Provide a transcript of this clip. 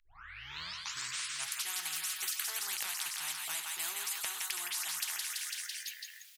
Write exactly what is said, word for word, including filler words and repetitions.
Johnny is currently occupied by Bill's Outdoor Center.